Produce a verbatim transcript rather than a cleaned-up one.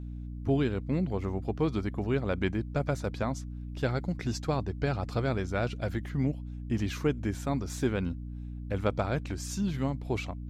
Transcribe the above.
Pour y répondre, je vous propose de découvrir la B D Papa Sapiens, qui raconte l'histoire des pères à travers les âges avec humour et les chouettes dessins de Sévanie. Elle va paraître le six juin prochain.